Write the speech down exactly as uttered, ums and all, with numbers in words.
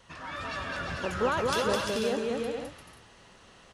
A blacksmith here.